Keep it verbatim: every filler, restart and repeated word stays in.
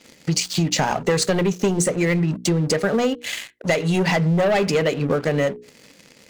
B T Q child. There's going to be things that you're going to be doing differently that you had no idea that you were going to